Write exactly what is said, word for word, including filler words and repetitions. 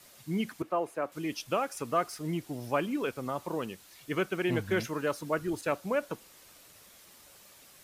Ник пытался отвлечь Дакса, Дакс Нику ввалил это на Апроне, и в это время mm-hmm. Кэш вроде освободился от Мэтта,